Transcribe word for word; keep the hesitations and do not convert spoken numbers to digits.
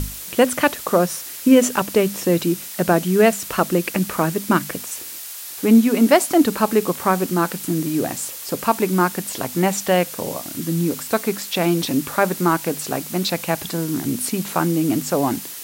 Let's cut across. Here's Update thirty about U S public and private markets. When you invest into public or private markets in the U S, so public markets like NASDAQ or the New York Stock Exchange and private markets like venture capital and seed funding and so on,